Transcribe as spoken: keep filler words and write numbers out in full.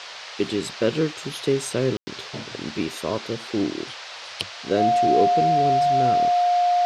It is better to stay silent and be thought a fool, than to open one's mouth.